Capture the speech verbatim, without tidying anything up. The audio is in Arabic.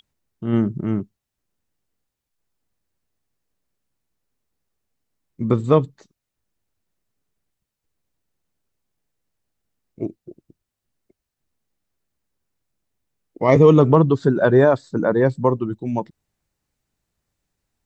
امم امم بالظبط. و- وعايز اقول لك برضو في الارياف في الارياف برضو بيكون